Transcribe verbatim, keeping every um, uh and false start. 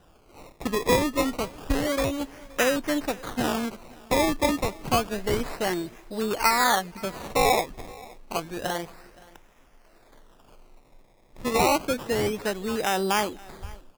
to the agents of healing, agents of change, agents of preservation. We are the salt of the earth. He also says that we are light.